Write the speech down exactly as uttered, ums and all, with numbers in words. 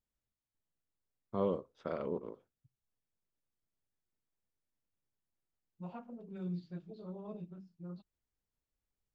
اه ف